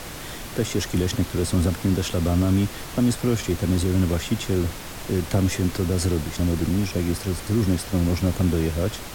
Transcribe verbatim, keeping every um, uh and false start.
Te ścieżki leśne, które są zamknięte szlabanami, tam jest prościej, tam jest jeden właściciel, tam się to da zrobić na Modrymir, jak jest z różnych stron można tam dojechać.